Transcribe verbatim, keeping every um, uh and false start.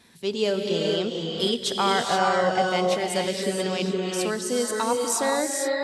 Video game H R O Adventures of a Humanoid Resources Officer.